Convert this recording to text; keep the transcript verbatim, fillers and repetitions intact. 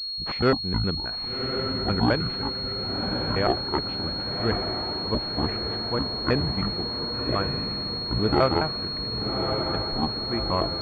certain in the mass, and Renson. They are excellent, great, but forces quite enviable, fine, without aftertaste, and perfectly hard.